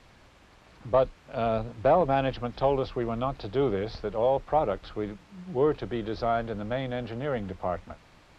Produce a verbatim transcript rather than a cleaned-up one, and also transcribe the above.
But uh, Bell management told us we were not to do this, that all products we were to be designed in the main engineering department.